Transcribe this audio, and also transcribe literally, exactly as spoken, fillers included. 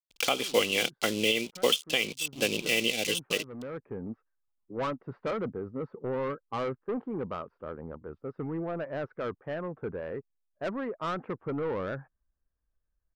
California are named for things than in any other state. Americans want to start a business or are thinking about starting a business, and we want to ask our panel today, every entrepreneur